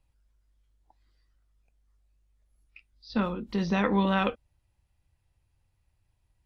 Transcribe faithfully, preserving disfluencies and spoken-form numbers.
So does that rule out